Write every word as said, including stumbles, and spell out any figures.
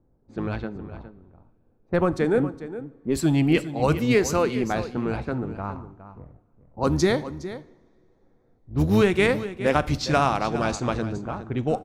말씀을 하셨는가? 세 번째는 예수님이 어디에서 이 말씀을 하셨는가? 언제? 누구에게 내가 빛이다 라고 말씀하셨는가? 그리고